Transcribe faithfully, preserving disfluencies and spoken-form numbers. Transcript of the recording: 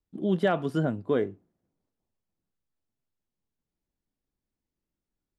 物价不是很贵。